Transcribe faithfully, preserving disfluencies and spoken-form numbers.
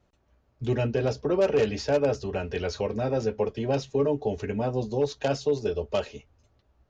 Durante las pruebas realizadas durante las jornadas deportivas fueron confirmados dos casos de dopaje.